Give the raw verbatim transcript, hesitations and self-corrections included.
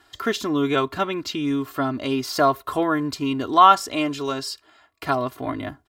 Christian Lugo coming to you from a self-quarantined Los Angeles, California.